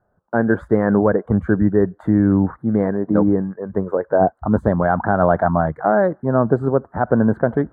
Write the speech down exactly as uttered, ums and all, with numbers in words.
understand what it contributed to humanity nope. and, and things like that. I'm the same way. I'm kind of like, I'm like, all right, you know, this is what happened in this country.